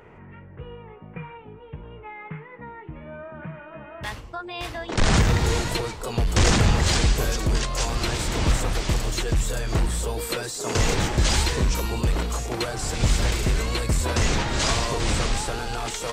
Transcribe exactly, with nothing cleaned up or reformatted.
マッコメイドイン